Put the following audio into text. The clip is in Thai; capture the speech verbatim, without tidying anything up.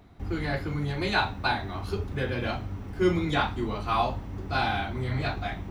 คือไงคือมึงยังไม่อยากแต่งเหรอคือเดี๋ยวเดี๋ยวคือมึงอยากอยู่กับเขาแต่มึงยังไม่อยากแต่ง